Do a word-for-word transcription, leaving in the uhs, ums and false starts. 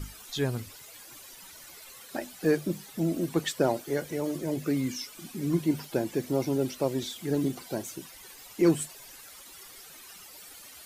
de género? Bem, uh, o, o Paquistão é, é, um, é um país muito importante, é que nós não damos talvez grande importância. É o